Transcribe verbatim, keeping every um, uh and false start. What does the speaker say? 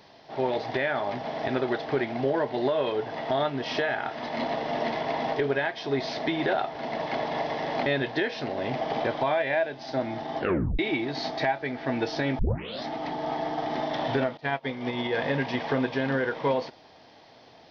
coils down, in other words putting more of a load on the shaft, it would actually speed up. And additionally, if I added some Ds tapping from the same that I'm tapping the uh, energy from the generator coils